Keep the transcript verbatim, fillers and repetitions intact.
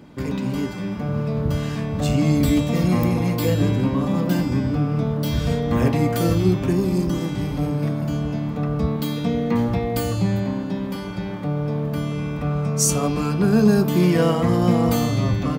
කෙටියද ජීවිතේ ගැනද මාවැනුම් රැඩිකල් ප්‍රේමනේ සමනල පියා